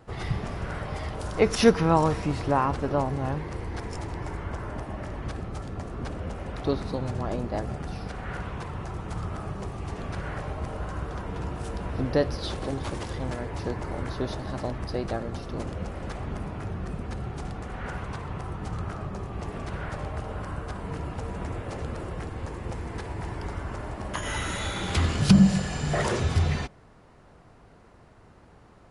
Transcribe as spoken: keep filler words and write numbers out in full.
Ik zoek wel even iets later dan, hè. Tot het dan nog maar één damage. Op dertig seconden voor het begin waar ik druk, want dus hij gaat dan twee damage doen.